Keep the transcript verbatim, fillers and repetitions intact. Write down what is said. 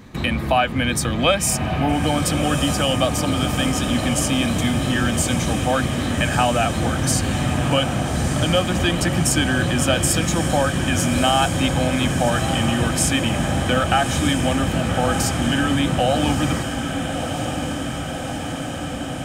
in five minutes or less, where we'll go into more detail about some of the things that you can see and do here in Central Park and how that works. But another thing to consider is that Central Park is not the only park in New York City. There are actually wonderful parks literally all over the